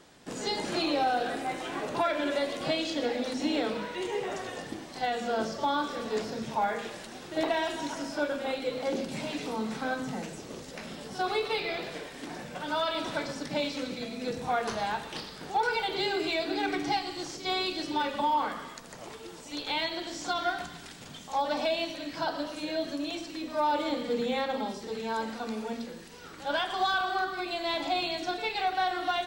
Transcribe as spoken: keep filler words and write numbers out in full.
Since the uh, Department of Education and the museum has uh, sponsored this in part, they've asked us to sort of make it educational in content. So we figured an audience participation would be a good part of that. What we're going to do here is we're going to pretend that the stage is my barn. It's the end of the summer. All the hay has been cut in the fields and needs to be brought in for the animals for the oncoming winter. Now that's a lot of work bringing that hay in, so I figured I better invite